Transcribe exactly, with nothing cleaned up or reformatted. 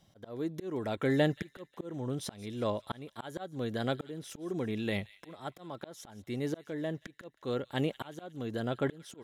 सदावैद्य रोडाकडल्यान pickup कर म्हुणून सांगिल्लो आनी आझाद मैदानाकडेन सोड म्हणिल्लें पूण आतां म्हाका सांतिनेझाकडल्यान पिकअप कर आनी आझाद मैदानाकडेन सोड